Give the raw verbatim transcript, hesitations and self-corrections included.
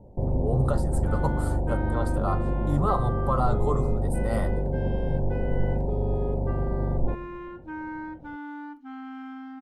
大昔ですけどやってましたが、今はもっぱらゴルフですね。